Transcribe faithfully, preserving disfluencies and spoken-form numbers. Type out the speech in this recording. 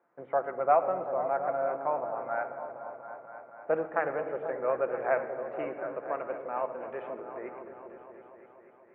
constructed without them, so I'm not going to call them on that. That is kind of interesting, though, that it had teeth at the front of its mouth in addition to the beak.